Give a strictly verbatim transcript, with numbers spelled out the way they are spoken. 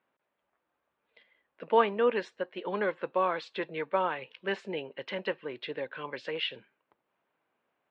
The boy noticed that the owner of the bar stood nearby, listening attentively to their conversation.